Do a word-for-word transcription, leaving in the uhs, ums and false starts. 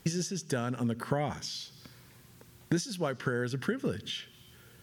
Jesus has done on the cross. This is why prayer is a privilege.